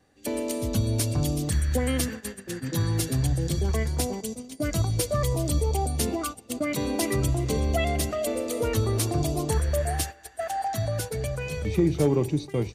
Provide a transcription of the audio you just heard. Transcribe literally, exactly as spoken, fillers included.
Dzisiejsza uroczystość